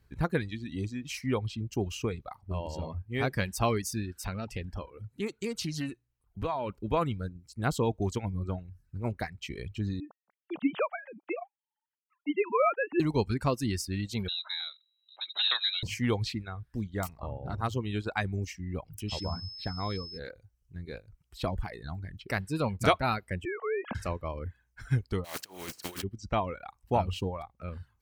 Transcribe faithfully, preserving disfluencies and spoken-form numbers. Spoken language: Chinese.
他可能就是也是虚荣心作祟吧，我不知道，因为他可能超一次尝到甜头了。因为因为其实我不知道，我不知道你们你那时候国中有没有这种那种感觉，就是进小白很屌，一定会要在这。如果不是靠自己的实力进的，虚荣心啊不一样啊。哦、那他说明就是爱慕虚荣，就喜欢想要有个那个小牌的那种感觉。感这种长大感觉会糟糕哎。对啊，我我就不知道了啦，不好说啦。嗯。